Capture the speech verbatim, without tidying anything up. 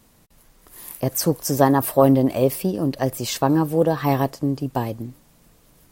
Er zog zu seiner Freundin Elfi und als sie schwanger wurde, heirateten die beiden.